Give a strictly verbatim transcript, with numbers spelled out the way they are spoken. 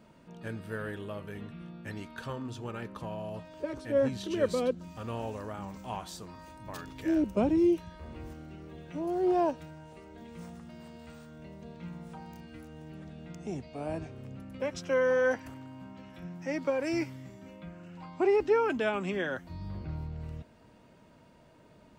and very loving, and he comes when I call, Dexter, and he's come just here, bud. An all-around awesome barn cat. Hey, buddy. How are ya? Hey, bud. Dexter. Hey, buddy. What are you doing down here?